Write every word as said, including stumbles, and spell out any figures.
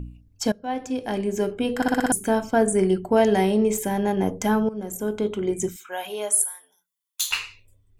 Chapati alizopika Mustafa zilikuwa laini sana na tamu na sote tulizifurahia sana.